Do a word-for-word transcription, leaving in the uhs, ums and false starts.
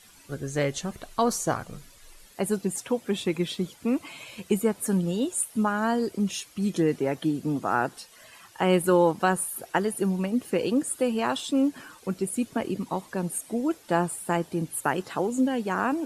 oder Gesellschaft aussagen? Also dystopische Geschichten ist ja zunächst mal ein Spiegel der Gegenwart. Also was alles im Moment für Ängste herrschen, und das sieht man eben auch ganz gut, dass seit den zweitausender Jahren